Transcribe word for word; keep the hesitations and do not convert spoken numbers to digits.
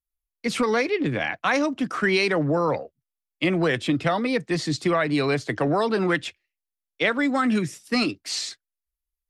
It's related to that. I hope to create a world in which, and tell me if this is too idealistic, a world in which everyone who thinks